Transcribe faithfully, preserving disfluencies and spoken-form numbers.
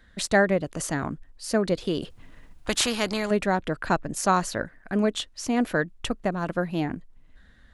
started at the sound, so did he. But she had nearly dropped her cup and saucer, on which Sanford took them out of her hand.